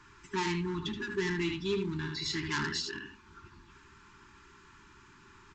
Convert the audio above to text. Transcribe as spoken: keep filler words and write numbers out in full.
بیشترین موجود زندگیمون رو توی شکمش داره.